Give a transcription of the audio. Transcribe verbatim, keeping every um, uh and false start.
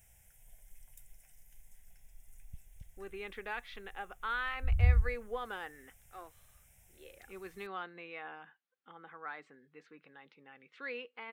with the introduction of I'm Every Woman. Oh, yeah. It was new on the uh, on the horizon this week in nineteen ninety-three, and